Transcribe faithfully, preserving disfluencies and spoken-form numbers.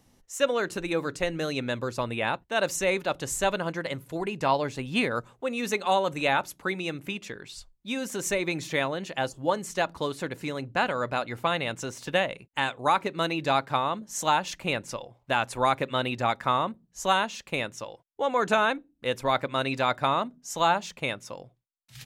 Similar to the over ten million members on the app that have saved up to seven hundred forty dollars a year when using all of the app's premium features. Use the Savings Challenge as one step closer to feeling better about your finances today at rocketmoney.com slash cancel. That's rocketmoney.com slash cancel. One more time, it's rocketmoney.com slash cancel.